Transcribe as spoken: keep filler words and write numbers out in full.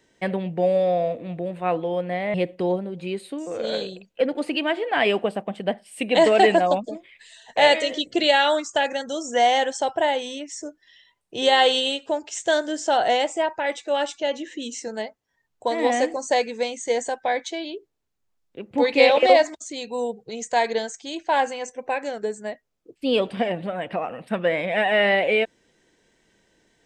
Tendo um bom um bom valor, né, retorno disso, eh, Sim. eu não consigo imaginar eu com essa quantidade de seguidores não. É, tem É. que criar um Instagram do zero só pra isso. E aí conquistando só. Essa é a parte que eu acho que é difícil, né? Quando você É. consegue vencer essa parte aí. Porque Porque eu eu mesmo sigo Instagrams que fazem as propagandas, né? Sim, eu tô é, claro, também. Eh eh, eu